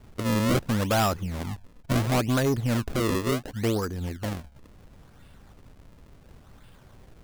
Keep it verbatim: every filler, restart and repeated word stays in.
He knew nothing about him, and had made him pay a week's board in advance.